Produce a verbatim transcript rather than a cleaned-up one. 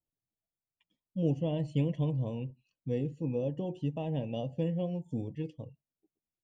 木栓形成层为负责周皮发展的分生组织层。